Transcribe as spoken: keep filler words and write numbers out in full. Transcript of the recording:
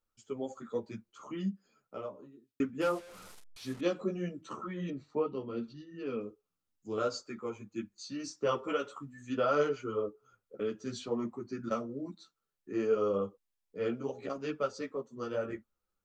justement fréquenté de truies. Alors, j'ai bien, j'ai bien connu une truie une fois dans ma vie. euh, voilà, c'était quand j'étais petit. C'était un peu la truie du village. euh, elle était sur le côté de la route et, euh, et elle nous regardait passer quand on allait à l'école.